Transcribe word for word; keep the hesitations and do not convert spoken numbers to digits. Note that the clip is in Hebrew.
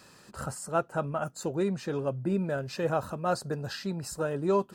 חסרת המעצורים של רבים מאנשי החמאס בנשים ישראליות